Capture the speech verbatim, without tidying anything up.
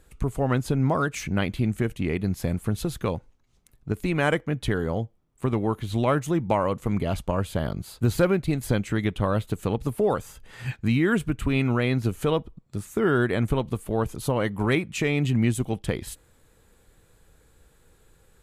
performance in March nineteen fifty-eight in San Francisco. The thematic material for the work is largely borrowed from Gaspar Sanz, the seventeenth century guitarist of Philip the Fourth. The years between reigns of Philip the Third and Philip the Fourth saw a great change in musical taste.